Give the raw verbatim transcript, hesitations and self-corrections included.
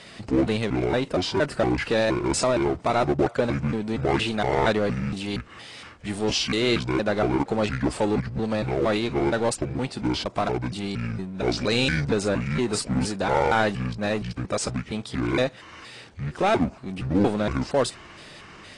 Podem rever aí, tá certo, cara, porque é uma parada bacana do, do imaginário aí, de, de você, né, da galera, como a gente falou do menor aí, o cara gosta muito dessa parada de, das lendas aí, das curiosidades, né, de tentar saber quem que é. Claro, de novo, né, reforço.